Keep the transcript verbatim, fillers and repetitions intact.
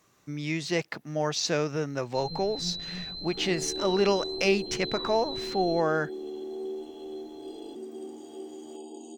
Music more so than the vocals, which is a little atypical for